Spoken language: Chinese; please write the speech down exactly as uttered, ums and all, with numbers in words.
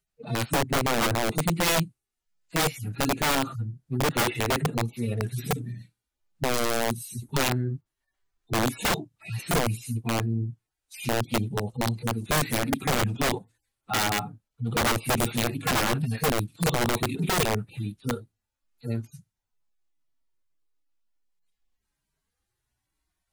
呃分配掉，然后就是在在巧克力一个很很多同学的一个东西来的，就是你习惯回复还是你习惯群体活动？就是做起来一个人做啊、呃、很多东西都是一个人，还是你做很多东西一个人陪着这样子？